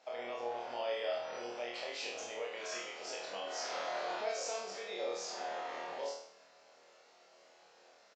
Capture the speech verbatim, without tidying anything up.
Having another one of my uh, little vacations, and you won't be able to see me for six months. Where's Sam's videos?